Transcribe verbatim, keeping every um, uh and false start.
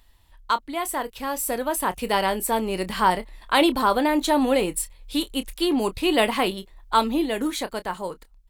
आपल्यासारख्या सर्व साथीदारांचा निर्धार आणि भावनांच्यामुळेच ही इतकी मोठी लढाई आम्ही लढू शकत आहोत.